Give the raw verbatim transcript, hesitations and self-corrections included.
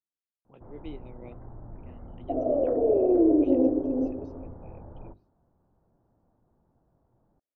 When Ruby error again, yet another uh, shit sentence suicide by overdose.